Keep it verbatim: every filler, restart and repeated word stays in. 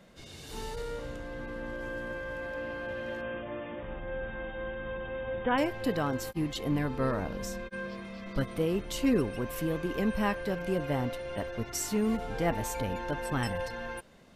Diectodons fuge in their burrows, but they too would feel the impact of the event that would soon devastate the planet.